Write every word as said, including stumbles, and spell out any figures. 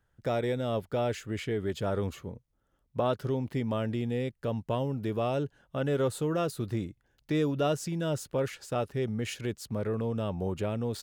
કાર્યના અવકાશ વિશે વિચારું છું, બાથરૂમથી માંડીને કમ્પાઉન્ડ દિવાલ અને રસોડા સુધી, તે ઉદાસીના સ્પર્શ સાથે મિશ્રિત સ્મરણોના મોજાંનો